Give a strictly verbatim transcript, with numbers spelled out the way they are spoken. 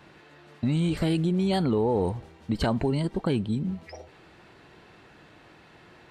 Ini kayak ginian loh. Dicampurnya tuh kayak gini.